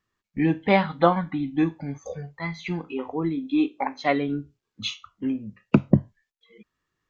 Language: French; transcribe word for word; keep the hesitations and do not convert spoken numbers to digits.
Le perdant des deux confrontations est relégué en Challenge League.